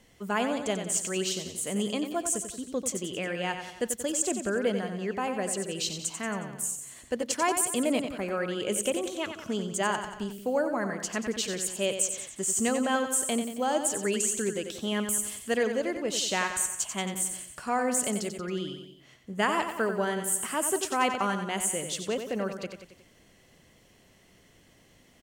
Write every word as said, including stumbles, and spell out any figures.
violent demonstrations, and the influx of people to the area that's placed a burden on nearby reservation towns. But the tribe's imminent priority is getting camp cleaned up before warmer temperatures hit, the snow melts, and floods race through the camps that are littered with shacks, tents, cars, and debris. That, for once, has the tribe on message with the North Dakota